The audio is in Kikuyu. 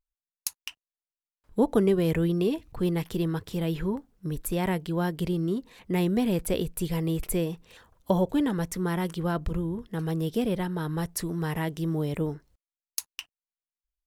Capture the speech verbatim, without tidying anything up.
Gũkũ nĩ werũ-inĩ, kwĩna kĩrĩma kĩraihu, mĩtĩ ya rangi wa ngirini na ĩmerete ĩtiganĩte. Oho kwĩna matu ma rangi wa buruu na manyegerera ma matu ma rangi mwerũ.